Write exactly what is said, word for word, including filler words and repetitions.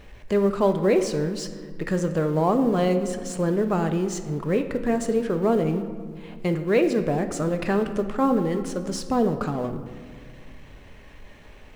They were called racers because of their long legs, slender bodies, and great capacity for running, and razorbacks on account of the prominence of the spinal column.